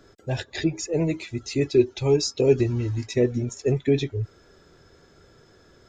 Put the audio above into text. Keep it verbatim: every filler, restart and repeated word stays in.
Nach Kriegsende quittierte Tolstoi den Militärdienst endgültig und